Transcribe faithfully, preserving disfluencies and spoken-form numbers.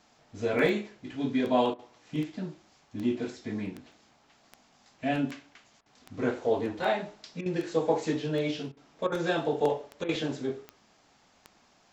the rate, it would be about fifteen liters per minute. And breath holding time, index of oxygenation, for example, for patients with